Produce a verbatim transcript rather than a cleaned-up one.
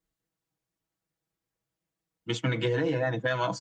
مش من الجاهليه يعني، فاهم؟